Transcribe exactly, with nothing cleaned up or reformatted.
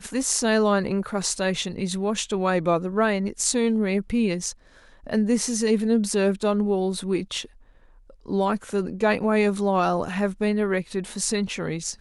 If this saline incrustation is washed away by the rain, it soon reappears, and this is even observed on walls which, like the Gateway of Lyle, have been erected for centuries.